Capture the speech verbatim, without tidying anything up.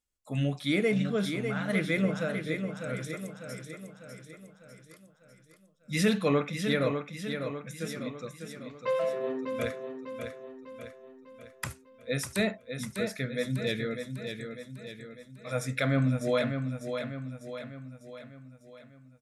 Como quiere el hijo de su madre, velo, ¿sabes? Y es el color que quiero, quiero, este azulito, este, este, es que ve el interior, el interior, el interior, o sea, sí cambia un buen, un buen, un buen, un buen, un buen.